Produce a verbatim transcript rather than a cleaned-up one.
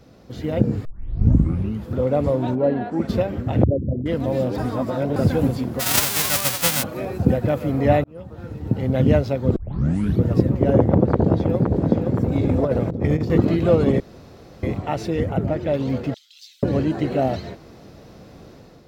Programa Uruguay Escucha. Acá también vamos a hacer una relación de cinco mil personas de acá a fin de año en alianza con, con las entidades de capacitación. Y bueno, es ese estilo de eh, hace, ataca el instituto política